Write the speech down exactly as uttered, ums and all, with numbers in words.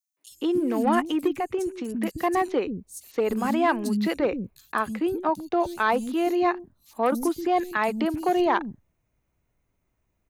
ᱤᱧ ᱱᱚᱣᱟ ᱤᱫᱤ ᱠᱟᱛᱮᱧ ᱪᱤᱱᱛᱟᱹᱜ ᱠᱟᱱᱟ ᱡᱮ ᱥᱮᱨᱢᱟ ᱨᱮᱭᱟᱜ ᱢᱩᱪᱟᱹᱫ ᱨᱮ ᱟᱠᱷᱨᱤᱧ ᱚᱠᱛᱚ ᱟᱭᱠᱤᱭᱟ ᱨᱮᱭᱟᱜ ᱦᱚᱲᱠᱩᱥᱤᱭᱟᱱ ᱟᱭᱴᱮᱢ ᱠᱚ ᱨᱮᱭᱟᱜ